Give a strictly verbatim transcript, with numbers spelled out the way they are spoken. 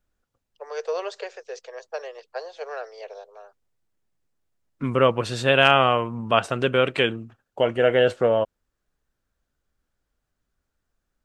Como que todos los K F Cs que no están en España son una mierda, hermano. Bro, pues ese era bastante peor que el- cualquiera que hayas probado.